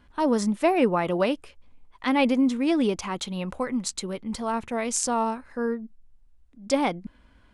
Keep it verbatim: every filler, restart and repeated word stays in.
I wasn't very wide awake, and I didn't really attach any importance to it until after I saw her dead.